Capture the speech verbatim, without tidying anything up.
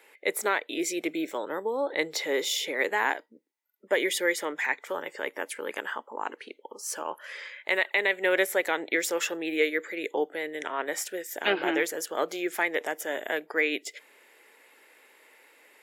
it's not easy to be vulnerable and to share that, but your story is so impactful, and I feel like that's really going to help a lot of people. So, and and I've noticed, like, on your social media, you're pretty open and honest with um, mm-hmm. others as well. Do you find that that's a, a great